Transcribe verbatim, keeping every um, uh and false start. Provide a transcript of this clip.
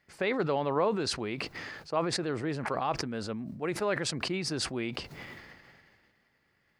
favored, though, on the road this week. So obviously there's reason for optimism. What do you feel like are some keys this week